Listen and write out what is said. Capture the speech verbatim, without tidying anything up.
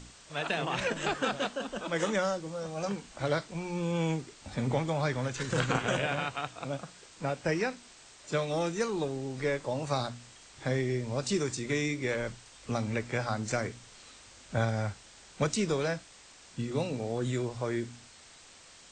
咪真係話，唔係咁樣啊！咁啊，我諗係啦，嗯，用廣東可以講得清楚啲嘅，係咪？嗱，第一就我一路嘅講法係我知道自己嘅能力嘅限制，誒、呃，我知道咧，如果我要去